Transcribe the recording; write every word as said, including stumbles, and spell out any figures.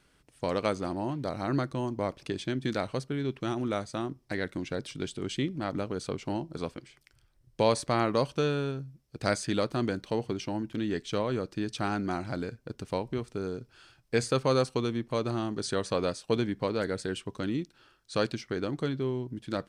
فارغ از زمان در هر مکان با اپلیکیشن میتونید درخواست بدید و توی همون لحظه هم اگر که اون شرایطش داشته باشین مبلغ به حساب شما اضافه میشه. باز پرداخت تسهیلات هم به انتخاب خود شما میتونه یک جا یا طی چند مرحله اتفاق بیفته. استفاده از خود ویپاد هم بسیار ساده است. خود ویپاد اگر سرچ بکنید سایتش رو پیدا میکنید و میتونید